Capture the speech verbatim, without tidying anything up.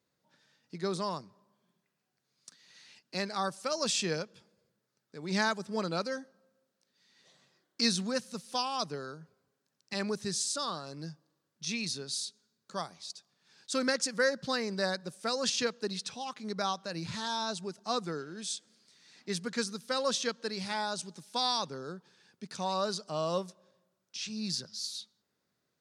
He goes on. And our fellowship that we have with one another is with the Father and with his Son, Jesus Christ. So he makes it very plain that the fellowship that he's talking about that he has with others is because of the fellowship that he has with the Father because of Jesus.